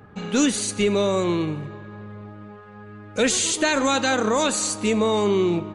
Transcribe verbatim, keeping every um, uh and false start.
دوستیمون، اش در و در راستیمون،